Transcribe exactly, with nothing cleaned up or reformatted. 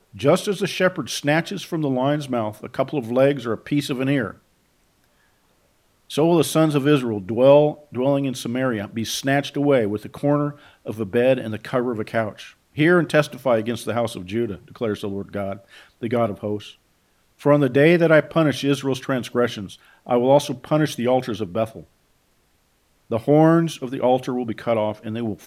just as the shepherd snatches from the lion's mouth a couple of legs or a piece of an ear, so will the sons of Israel dwell, dwelling in Samaria be snatched away with the corner of a bed and the cover of a couch. Hear and testify against the house of Judah, declares the Lord God, the God of hosts. For on the day that I punish Israel's transgressions, I will also punish the altars of Bethel. The horns of the altar will be cut off, and they will